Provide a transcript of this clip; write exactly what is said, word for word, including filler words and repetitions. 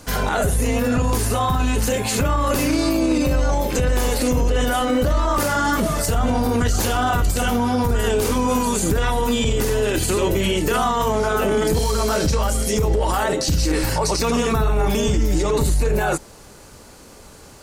از این روزای تکراری عقده تو دلم دارم، تموم شب تموم روز به امید تو بیدارم. میبورم از جا هستی و با هر کی که آشنای معمولی یا دوست نزد